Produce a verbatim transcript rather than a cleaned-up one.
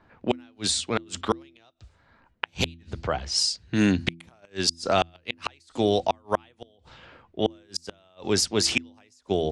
when I was when I was growing up, I hated the press hmm. because uh, in high school our rival was uh, was was Hilo High School.